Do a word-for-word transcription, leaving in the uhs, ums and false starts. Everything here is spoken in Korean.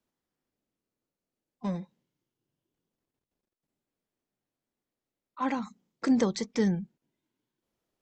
어, 알아. 근데 어쨌든